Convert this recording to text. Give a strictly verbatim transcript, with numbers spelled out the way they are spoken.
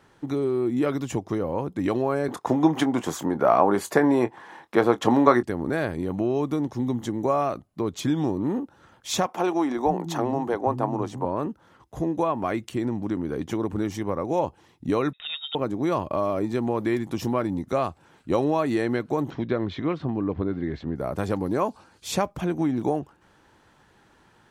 그 이야기도 좋고요. 또 영어의 궁금증도 좋습니다. 우리 스탠리께서 전문가이기 때문에 예, 모든 궁금증과 또 질문 샵 팔구일공 장문 백 원 단문 오십 원 콩과 마이케이는 무료입니다. 이쪽으로 보내주시기 바라고 열 가지고요. 아, 이제 뭐 내일이 또 주말이니까 영화 예매권 두 장씩을 선물로 보내드리겠습니다. 다시 한번요. 샵 팔구일공